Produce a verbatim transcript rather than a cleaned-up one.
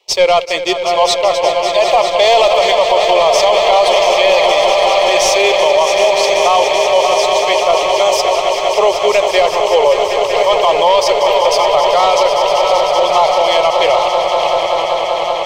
será atendido no nosso cartão. É tabela também para a população, caso chegue, recebam algum sinal de forma suspeita de câncer, procure a triagem oncológica. Quanto a nossa, quanto a Santa Casa, ou na Cunha na Pirata.